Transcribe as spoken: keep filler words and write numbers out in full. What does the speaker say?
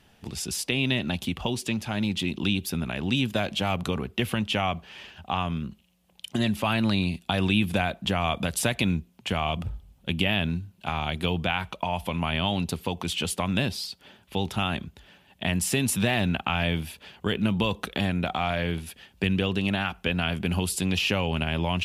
able to sustain it, and I keep hosting Tiny Leaps, and then I leave that job, go to a different job. Um, and then finally I leave that job, that second job again. Uh, I go back off on my own to focus just on this full time. And since then, I've written a book, and I've been building an app, and I've been hosting the show, and I launched